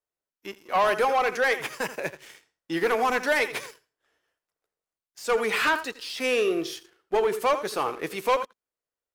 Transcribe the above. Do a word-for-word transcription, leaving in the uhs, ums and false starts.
Or I don't want to drink. You're going to want to drink. So we have to change what we focus on. If you focus